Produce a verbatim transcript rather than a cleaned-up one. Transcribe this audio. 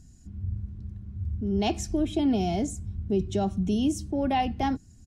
Next question is, which of these food items